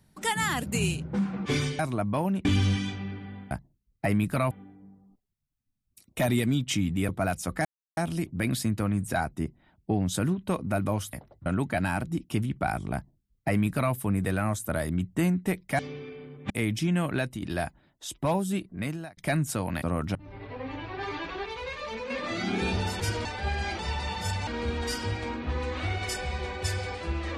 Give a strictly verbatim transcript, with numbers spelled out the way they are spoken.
Canardi. Carla Boni ai microfoni. Cari amici di Palazzo Carli, ben sintonizzati. Un saluto dal vostro Luca Nardi che vi parla. Ai microfoni della nostra emittente e Gino Latilla, sposi nella canzone.